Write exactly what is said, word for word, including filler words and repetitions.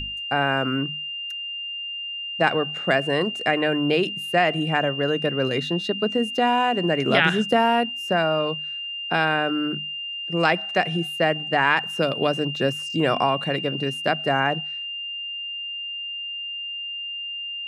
um, that were present. I know Nate said he had a really good relationship with his dad and that he loves yeah. his dad. So um, liked that he said that. So it wasn't just, you know, all credit given to his stepdad.